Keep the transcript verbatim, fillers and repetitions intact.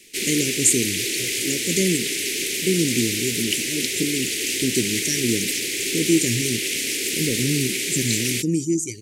ได้ร้อยเปอร์เซ็นต์แล้วก็ได้ได้เงินเดือนด้วยนะครับให้คนเก่งๆมาจ้างเรียนเพื่อที่จะให้ต้องบอกว่าสถาบันเขามีชื่อเสียง